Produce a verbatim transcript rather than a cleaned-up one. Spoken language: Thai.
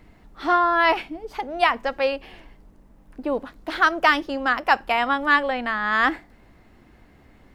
ฮายฉันอยากจะไปอยู่ท่ามกลางหิมะกับแกมากๆเลยนะ